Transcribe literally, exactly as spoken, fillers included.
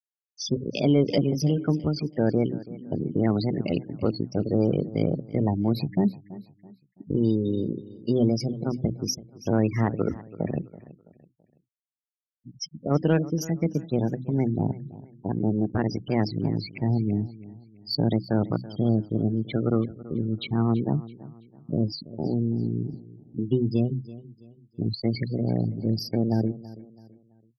Sí, él es, él es el compositor, el, digamos, el, el compositor de, de, de la música y, y él es el trompetista, Roy Hargrove, correcto. Otro artista que te quiero recomendar, también me parece que hace una música genial, sobre todo porque tiene mucho groove y mucha onda, es un D J, no sé si se dice ahorita,